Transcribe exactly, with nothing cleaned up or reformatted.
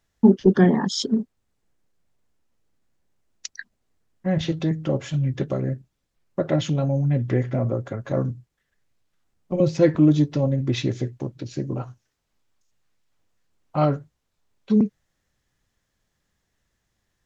উপকারে আসে। হ্যাঁ, সেটা একটা অপশন নিতে পারে, বাট আসলে আমার মনে হয় ব্রেক নেওয়া দরকার, কারণ আমার সাইকোলজিতে অনেক বেশি এফেক্ট পড়তেছে এগুলা। আর তুমি